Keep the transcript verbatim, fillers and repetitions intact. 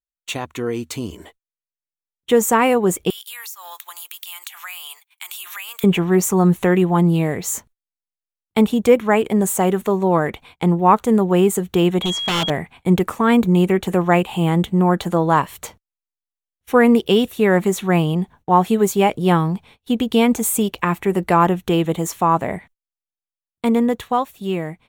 Chapter eighteen. Josiah was eight years old when he began to reign, and he reigned in Jerusalem thirty-one years. And he did right in the sight of the Lord, and walked in the ways of David his father, and declined neither to the right hand nor to the left. For in the eighth year of his reign, while he was yet young, he began to seek after the God of David his father. And in the twelfth year,